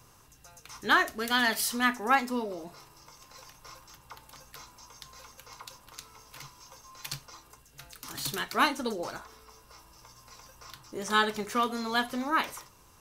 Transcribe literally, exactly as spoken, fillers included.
Nope, we're gonna smack right into a wall. I smack right into the water. This is how to control them the left and right.